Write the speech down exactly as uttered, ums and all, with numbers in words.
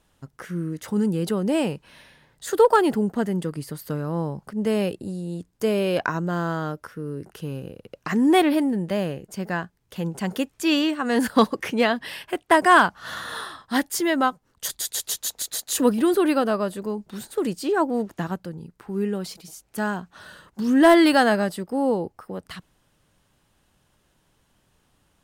그 저는 예전에 수도관이 동파된 적이 있었어요. 근데 이때 아마 그 이렇게 안내를 했는데 제가 괜찮겠지 하면서 그냥 했다가 아침에 막 추추추추추추추 막 이런 소리가 나가지고 무슨 소리지? 하고 나갔더니 보일러실이 진짜 물난리가 나가지고 그거 다